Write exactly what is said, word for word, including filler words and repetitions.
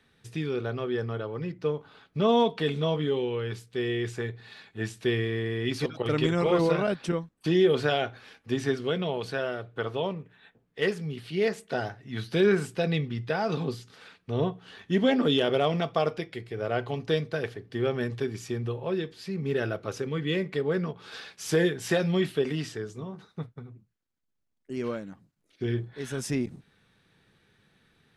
vestido de la novia no era bonito, no, que el novio este, se, este, hizo Que cualquier terminó re cosa. borracho. Sí, o sea, dices, bueno, o sea, perdón, es mi fiesta y ustedes están invitados, ¿no? Y bueno, y habrá una parte que quedará contenta, efectivamente, diciendo, oye, pues sí, mira, la pasé muy bien, qué bueno, se- sean muy felices, ¿no? Y bueno, Sí. es así.